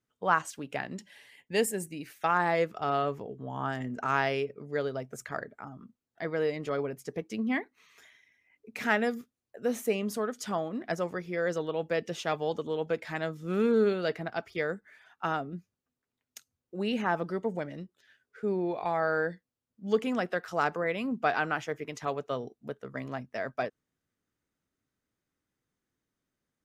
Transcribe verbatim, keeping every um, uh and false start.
last weekend. This is the Five of Wands. I really like this card. Um, I really enjoy what it's depicting here. Kind of the same sort of tone as over here, is a little bit disheveled, a little bit kind of ooh, like kind of up here. Um, we have a group of women who are looking like they're collaborating, but I'm not sure if you can tell with the with the ring light there, but